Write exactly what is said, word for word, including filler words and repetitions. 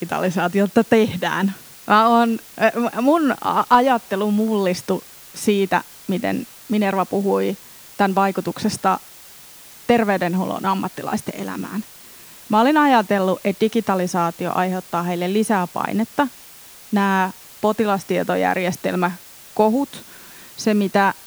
digitalisaatiota tehdään. Mä on, mun ajattelu mullistui siitä, miten Minerva puhui tämän vaikutuksesta terveydenhuollon ammattilaisten elämään. Mä olin ajatellut, että digitalisaatio aiheuttaa heille lisää painetta. Nämä potilastietojärjestelmäkohut, se mitä